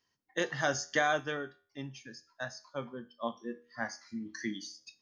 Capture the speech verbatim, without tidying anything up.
It has gathered interest as coverage of it has increased.